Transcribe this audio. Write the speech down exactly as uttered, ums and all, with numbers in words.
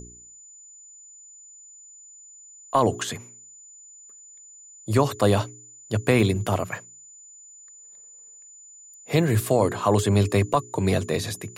Aluksi. Johtaja ja peilin tarve. Henry Ford halusi miltei pakkomielteisesti